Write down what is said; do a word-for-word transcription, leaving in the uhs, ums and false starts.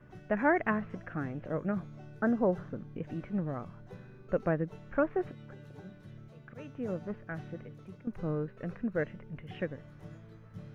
The hard acid kinds are no, unwholesome if eaten raw, but by the process of cooking, a great deal of this acid is decomposed and converted into sugar.